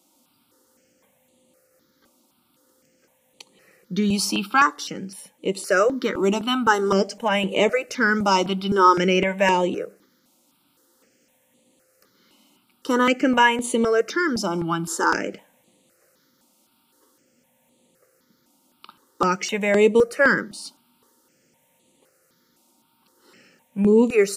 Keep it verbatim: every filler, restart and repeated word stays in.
Do you see fractions? If so, get rid of them by multiplying every term by the denominator value. Can I combine similar terms on one side? Box your variable terms. Move your